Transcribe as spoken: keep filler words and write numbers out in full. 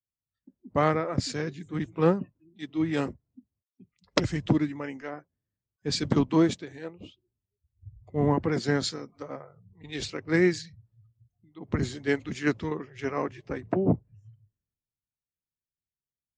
para a sede do IPLAN e do I A M. A Prefeitura de Maringá recebeu dois terrenos, com a presença da ministra Gleisi, do presidente, do diretor-geral de Itaipu,